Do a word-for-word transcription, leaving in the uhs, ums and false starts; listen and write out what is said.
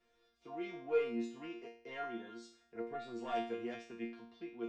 three ways, three areas in a person's life that he has to be complete with